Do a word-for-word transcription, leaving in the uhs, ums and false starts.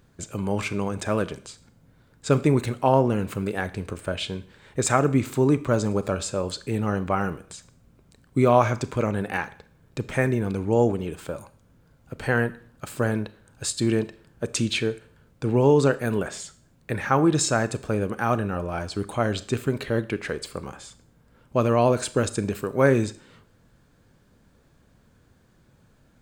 emotional intelligence. Something we can all learn from the acting profession is how to be fully present with ourselves in our environments. We all have to put on an act, depending on the role we need to fill. A parent, a friend, a student, a teacher, the roles are endless, and how we decide to play them out in our lives requires different character traits from us. While they're all expressed in different ways,